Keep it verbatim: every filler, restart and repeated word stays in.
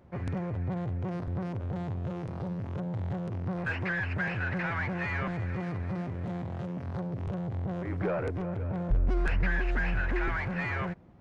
This transmission is coming to you. You got it. This transmission is coming to you.